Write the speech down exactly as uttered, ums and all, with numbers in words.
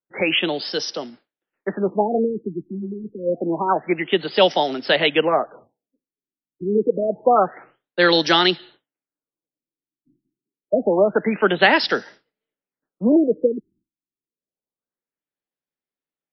educational system. Listen, it's not enough to just open your house, give your kids a cell phone and say, hey, good luck. You look at bad stuff. There, little Johnny. That's a recipe for disaster. You need to